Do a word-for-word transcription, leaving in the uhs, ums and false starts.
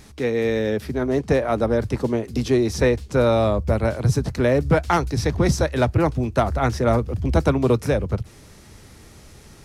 che finalmente ad averti come D J set uh, per Reset Club, anche se questa è la prima puntata, anzi è la puntata numero zero per